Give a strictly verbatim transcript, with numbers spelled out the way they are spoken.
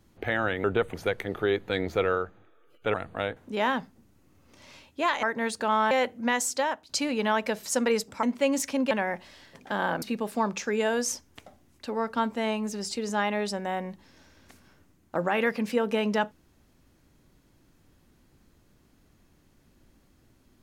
pairing or difference that can create things that are different, right? Yeah. Yeah, partners gone get messed up too. You know, like if somebody's part and things can get, or um, people form trios to work on things. It was two designers, and then a writer can feel ganged up.